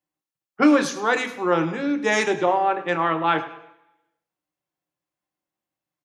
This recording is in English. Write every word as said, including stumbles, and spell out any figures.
Who is ready for a new day to dawn in our life?